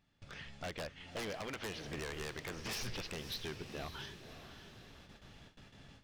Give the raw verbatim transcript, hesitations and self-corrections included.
Okay, anyway, I'm gonna finish this video here because this is just getting stupid now.